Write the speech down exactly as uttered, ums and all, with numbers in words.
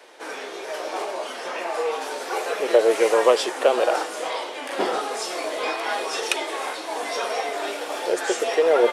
Ilagay ko baba si camera. Este pequeño